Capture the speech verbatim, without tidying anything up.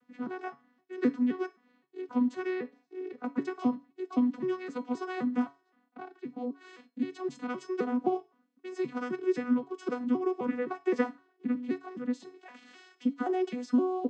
이 검찰의 아프자 검통령에서 벗어나야 한다. 그리고 이 정치사람 충돌하고 민생현안의 의제를 놓고 초당적으로 머리를 맞대자 이런 일을 간절했습니다. 비판을 계속